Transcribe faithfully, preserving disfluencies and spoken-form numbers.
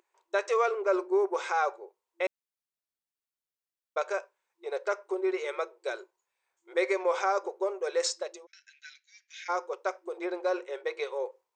tatewal ngal goobo haago baka ina takkodiri e maggal mbege mo haako gonɗo les tatewal ngal goobo haako takkodirngal e mbege o